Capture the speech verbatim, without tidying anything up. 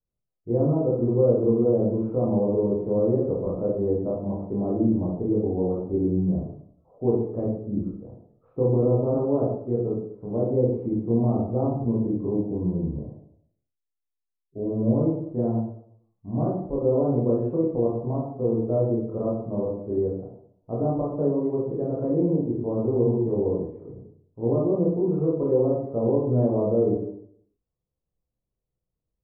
И она, как любая другая душа молодого человека, проходя этап максимализма, требовала перемен, хоть каких-то, чтобы разорвать этот сводящий с ума замкнутый круг уныния. «Умойся!» Мать подала небольшой пластмассовый тазик красного цвета. Адам поставил его себе на колени и сложил руки лодочкой. В ладони тут же полилась холодная вода из